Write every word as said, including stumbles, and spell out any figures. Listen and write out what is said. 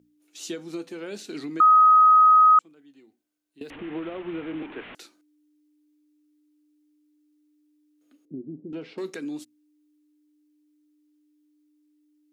Si elle vous intéresse, je vous mets la vidéo. Et à ce niveau-là, vous avez mon test. La choc annonce